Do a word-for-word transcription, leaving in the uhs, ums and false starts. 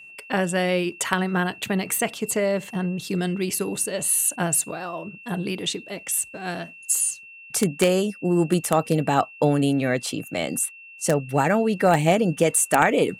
as a talent management executive and human resources as well, and leadership experts. Today, we will be talking about owning your achievements. So why don't we go ahead and get started?